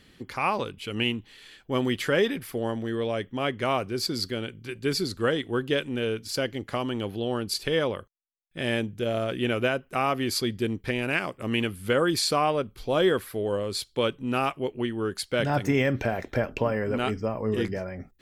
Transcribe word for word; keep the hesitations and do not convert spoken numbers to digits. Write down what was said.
in college. I mean, when we traded for him, we were like, my God, this is going to, this is great. We're getting the second coming of Lawrence Taylor. And, uh, you know, that obviously didn't pan out. I mean, a very solid player for us, but not what we were expecting. Not the impact player that not, we thought we were it, getting.